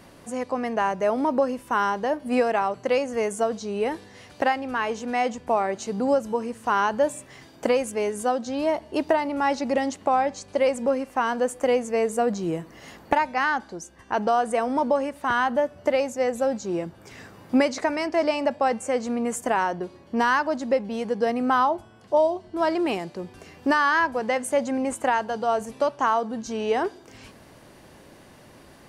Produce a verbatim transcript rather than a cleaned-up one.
A recomendada é uma borrifada via oral três vezes ao dia, para animais de médio porte, duas borrifadas três vezes ao dia e para animais de grande porte, três borrifadas três vezes ao dia. Para gatos, a dose é uma borrifada três vezes ao dia. O medicamento ele ainda pode ser administrado na água de bebida do animal ou no alimento. Na água deve ser administrada a dose total do dia.